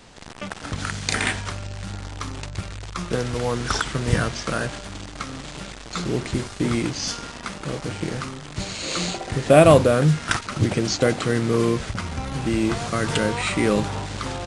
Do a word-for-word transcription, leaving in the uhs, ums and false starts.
than the ones from the outside. So we'll keep these over here. With that all done, we can start to remove the hard drive shield.